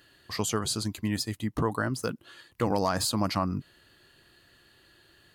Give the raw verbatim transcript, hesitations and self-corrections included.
social services and community safety programs that don't rely so much on